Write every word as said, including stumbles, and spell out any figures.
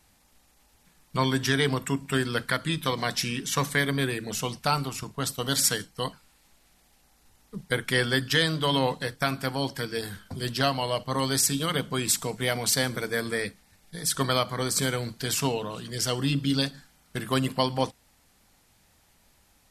Non leggeremo tutto il capitolo, ma ci soffermeremo soltanto su questo versetto, perché leggendolo e tante volte le, leggiamo la parola del Signore e poi scopriamo sempre delle, eh, siccome la parola del Signore è un tesoro inesauribile, per ogni qualvolta